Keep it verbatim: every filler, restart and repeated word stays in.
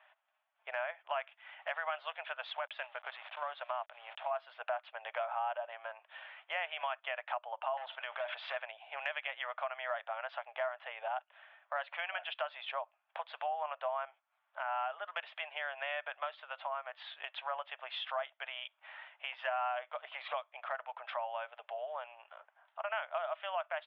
You know, like, everyone's looking for the Swepson because he throws them up and he entices the batsman to go hard at him, and yeah, he might get a couple of poles, but he'll go for seventy. He'll never get your economy rate bonus, I can guarantee you that. Whereas Kuhnemann just does his job. Puts the ball on a dime, uh, a little bit of spin here and there, but most of the time it's it's relatively straight, but he he's uh, got, he's got incredible control over the ball, and uh, I don't know, I, I feel like based